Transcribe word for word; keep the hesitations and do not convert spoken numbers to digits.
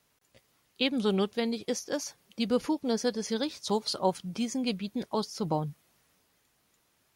Ebenso notwendig ist es, die Befugnisse des Gerichtshofs auf diesen Gebieten auszubauen.